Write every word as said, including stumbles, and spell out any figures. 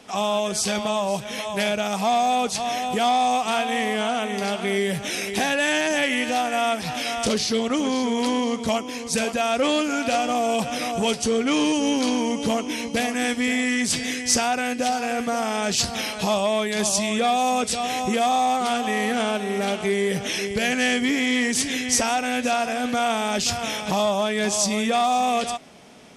آسمان نرهاج یا علی النقی هلی غرق تو شروع کن زدرول درا و طلوع کن بنویس سر در مشق های سیاج یا علی النقی بنویس سر در مشق های سیاج.